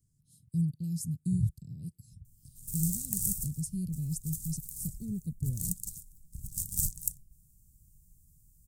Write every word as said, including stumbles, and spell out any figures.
on läsnä yhtä aikaa. Eli sä vaadit itseltäsi hirveästi ja se, se ulkopuoli